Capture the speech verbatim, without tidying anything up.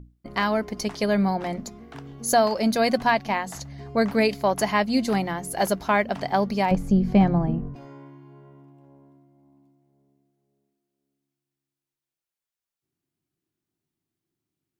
our particular moment. So enjoy the podcast. We're grateful to have you join us as a part of the L B I C family.